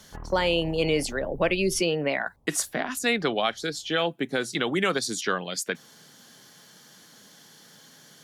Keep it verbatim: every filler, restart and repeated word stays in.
playing in Israel? What are you seeing there? It's fascinating to watch this, Jill, because, you know, we know this as journalists that